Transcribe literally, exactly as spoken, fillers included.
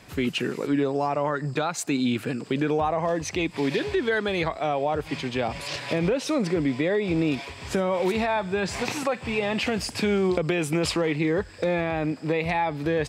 features. Like we did a lot of hard, Dusty even. We did a lot of hardscape, but we didn't do very many uh, water feature jobs. And this one's gonna be very unique. So we have this, this is like the entrance to a business right here. And they have this